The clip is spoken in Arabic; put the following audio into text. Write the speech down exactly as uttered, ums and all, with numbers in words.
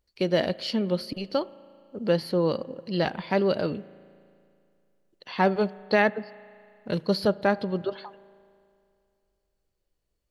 كده اكشن بسيطة، بس هو لا حلوة قوي. حابب تعرف القصة بتاعته بتدور حول